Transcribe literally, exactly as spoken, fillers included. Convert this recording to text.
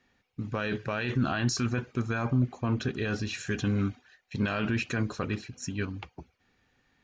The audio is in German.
Bei beiden Einzelwettbewerben konnte er sich für den Finaldurchgang qualifizieren.